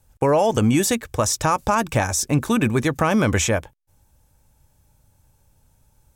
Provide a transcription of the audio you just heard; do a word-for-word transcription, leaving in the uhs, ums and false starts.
for all the music plus top podcasts included with your Prime membership.